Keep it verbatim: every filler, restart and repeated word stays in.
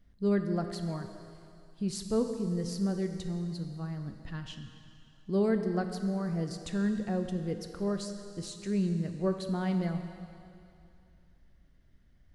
Lord Luxmore, he spoke in the smothered tones of violent passion. Lord Luxmore has turned out of its course the stream that works my mill.